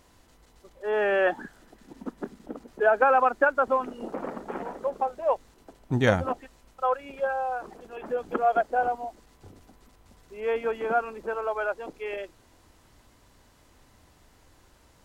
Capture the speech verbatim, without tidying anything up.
Eh, de acá a la parte alta son, son, son faldeos. Ya. Nos quitaron la orilla y nos hicieron que nos agacháramos. Y ellos llegaron y hicieron la operación que